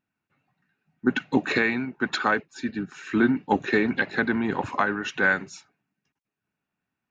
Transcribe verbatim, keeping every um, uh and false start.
Mit O'Kane betreibt sie die Flynn O'Kane Academy of Irish Dance.